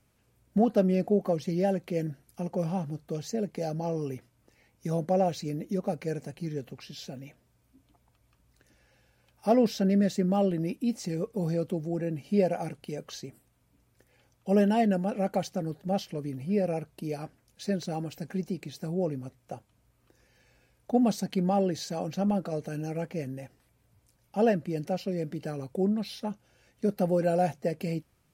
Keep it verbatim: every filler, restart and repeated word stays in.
Muutamien kuukausien jälkeen alkoi hahmottua selkeä malli, johon palasin joka kerta kirjoituksissani. Alussa nimesin mallini itseohjautuvuuden hierarkiaksi. Olen aina rakastanut Maslowin hierarkiaa sen saamasta kritiikistä huolimatta. Kummassakin mallissa on samankaltainen rakenne. Alempien tasojen pitää olla kunnossa, jotta voidaan lähteä kehittämään